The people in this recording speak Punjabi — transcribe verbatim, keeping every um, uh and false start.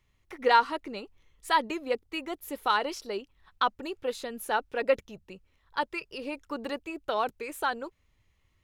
ਇੱਕ ਗ੍ਰਾਹਕ ਨੇ ਸਾਡੀ ਵਿਅਕਤੀਗਤ ਸਿਫ਼ਾਰਿਸ਼ ਲਈ ਆਪਣੀ ਪ੍ਰਸ਼ੰਸਾ ਪ੍ਰਗਟ ਕੀਤੀ ਅਤੇ ਇਹ ਕੁਦਰਤੀ ਤੌਰ 'ਤੇ ਸਾਨੂੰ